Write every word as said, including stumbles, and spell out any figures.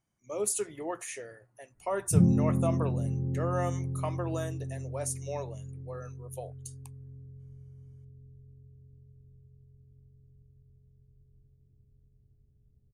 Most of Yorkshire and parts of Northumberland, Durham, Cumberland, and Westmoreland were in revolt.